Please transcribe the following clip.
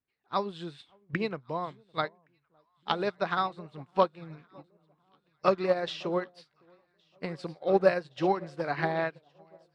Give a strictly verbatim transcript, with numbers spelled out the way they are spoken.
I was just being a bum. Like, I left the house in some fucking ugly ass shorts and some old ass Jordans that I had.